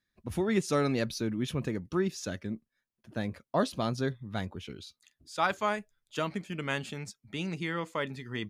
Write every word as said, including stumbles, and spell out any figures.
Before we get started on the episode, we just want to take a brief second to thank our sponsor, Vanquishers. Sci-fi, jumping through dimensions, being the hero fighting to create